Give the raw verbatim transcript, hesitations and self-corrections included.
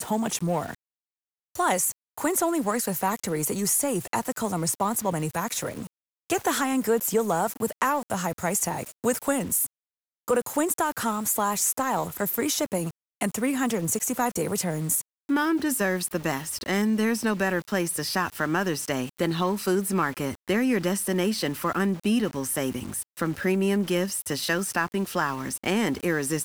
so much more. Plus, Quince only works with factories that use safe, ethical, and responsible manufacturing. Get the high-end goods you'll love without the high price tag with Quince. Go to quince.com slash style for free shipping and three sixty-five day returns. Mom deserves the best, and there's no better place to shop for Mother's Day than Whole Foods Market. They're your destination for unbeatable savings, from premium gifts to show-stopping flowers and irresistible